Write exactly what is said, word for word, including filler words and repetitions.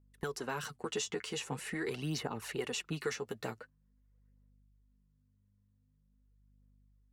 speelt de wagen korte stukjes van Vuur Elise af via de speakers op het dak.